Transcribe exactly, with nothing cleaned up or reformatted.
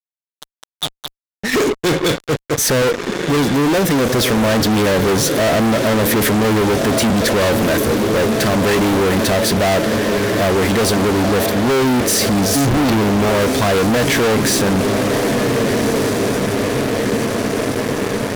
So the, the another thing that this reminds me of is, uh, I'm, I don't know if you're familiar with the T B twelve method, right? Tom Brady, where he talks about uh, where he doesn't really lift weights, he's doing more plyometrics, and